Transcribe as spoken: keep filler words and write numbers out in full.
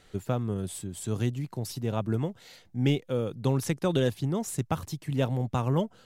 de femmes se, se réduit considérablement. Mais euh, dans le secteur de la finance, c'est particulièrement parlant